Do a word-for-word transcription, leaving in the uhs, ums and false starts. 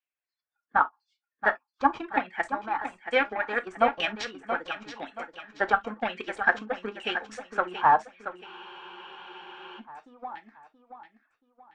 Now, the junction point has no mass, therefore there is no mg for the junction point. The junction point is touching the three cables, so we have T one.